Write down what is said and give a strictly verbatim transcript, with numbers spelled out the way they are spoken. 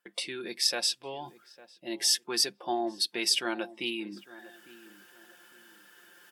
are two accessible and exquisite poems based around a theme